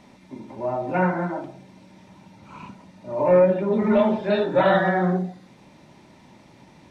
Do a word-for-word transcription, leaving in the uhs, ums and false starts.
Voilà, redoublons ce vin.